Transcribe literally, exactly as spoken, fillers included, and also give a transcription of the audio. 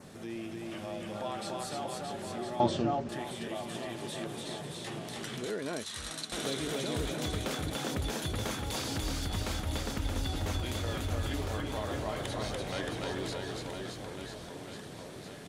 The, uh, the box itself also very nice. Thank you. Thank you. These are new products.